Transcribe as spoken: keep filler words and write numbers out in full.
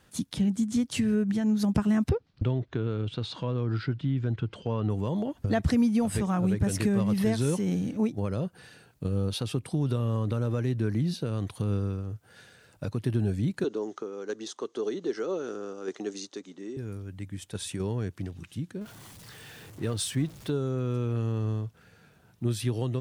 Didier, tu veux bien nous en parler un peu ? Donc, euh, ça sera le jeudi vingt-trois novembre. L'après-midi, on avec, fera, oui, parce que l'hiver, c'est... Oui. Voilà. Euh, ça se trouve dans, dans la vallée de Lise, entre, euh, à côté de Neuvic. Donc, euh, la biscotterie, déjà, euh, avec une visite guidée, euh, dégustation et puis une boutique. Et ensuite, euh, nous irons...